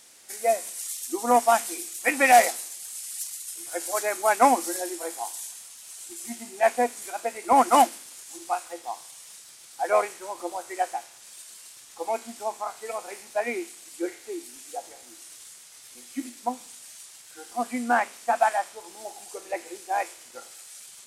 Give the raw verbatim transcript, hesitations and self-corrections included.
Nous voulons passer. Benbelair. Il répondait, moi non, je n'arriverai pas. Et puis il l'attaque, il répétait, non, non, vous ne passerez pas. Alors ils ont commencé l'attaque. Comment ils ont forcé l'entrée du palais? Dieu le sait, il a perdu. Mais subitement, je sens une main qui s'abat sur mon cou comme la grisaille.